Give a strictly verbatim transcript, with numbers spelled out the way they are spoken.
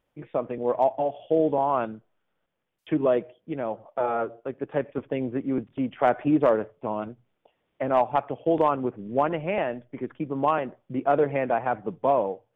something where I'll, I'll hold on to like, you know, uh, like the types of things that you would see trapeze artists on, and I'll have to hold on with one hand because keep in mind, the other hand I have the bow.